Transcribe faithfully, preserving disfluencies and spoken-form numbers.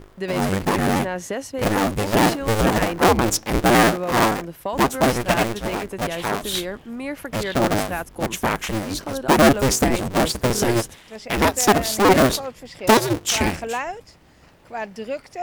De week na zes weken officieel ten einde. Voor bewoners van de Valkenburgstraat betekent het juist dat er weer meer verkeer door de straat komt. Die hadden de afgelopen tijd best gerust. Het was echt uh, een heel groot verschil. Qua geluid, qua drukte.